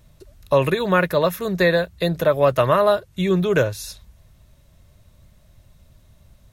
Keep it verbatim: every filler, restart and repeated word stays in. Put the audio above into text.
El riu marca la frontera entre Guatemala i Hondures.